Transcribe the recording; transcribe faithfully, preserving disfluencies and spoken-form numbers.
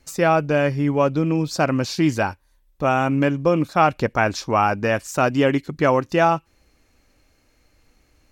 اسیا د هیوادونو سرمشریزه په ملبورن ښار کې پیل شوه. د اقتصادي اړیکو پیاوړتیا